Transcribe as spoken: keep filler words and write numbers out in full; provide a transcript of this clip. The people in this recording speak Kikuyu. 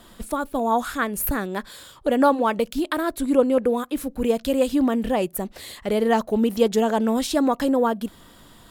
baba wao Han Sang uria no mwandiki aratugirwo ni undu wa ibuku riake ria Human Rights aria rirakumithia njuragano cia mwaka-ini wa